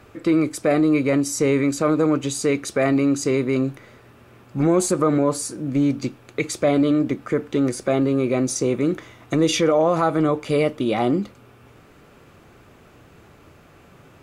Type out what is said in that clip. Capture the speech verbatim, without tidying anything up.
expanding again, saving. Some of them will just say expanding, saving. Most of them will be de expanding, decrypting, expanding again, saving. And they should all have an OK at the end.